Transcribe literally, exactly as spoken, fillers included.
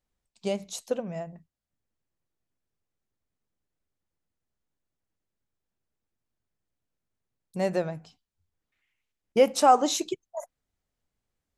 Genç çıtırım yani. Ne demek? Ya çalış iki,